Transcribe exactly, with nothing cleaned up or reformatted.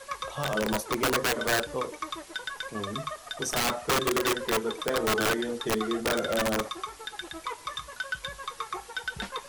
और मस्ती के लिए कर रहा है तो तो सात पे डिलीट कर सकते हैं, वो रहेगी। फिर एक बार